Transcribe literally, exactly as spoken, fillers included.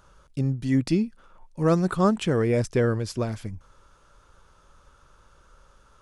In beauty, or on the contrary?" asked Aramis, laughing.